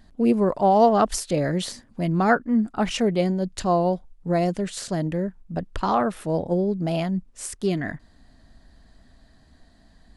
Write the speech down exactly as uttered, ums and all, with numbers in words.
We were all upstairs when Martin ushered in the tall, rather slender, but powerful old man, Skinner.